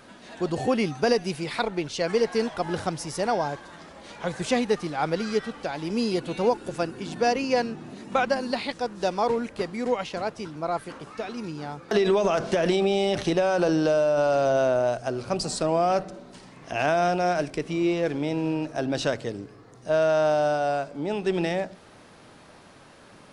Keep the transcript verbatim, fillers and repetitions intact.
ودخول البلد في حرب شاملة قبل خمس سنوات، حيث شهدت العملية التعليمية توقفا إجباريا بعد أن لحق الدمار الكبير عشرات المرافق التعليمية. الوضع التعليمي خلال الخمس سنوات عانى الكثير من المشاكل، من ضمنها